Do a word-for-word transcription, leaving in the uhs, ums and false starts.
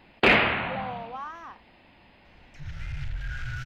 ฮัลโหลว่า